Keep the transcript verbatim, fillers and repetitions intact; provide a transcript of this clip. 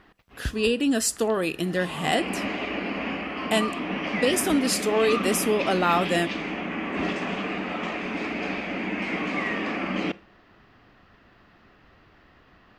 creating a story in their head. And based on the story, this will allow them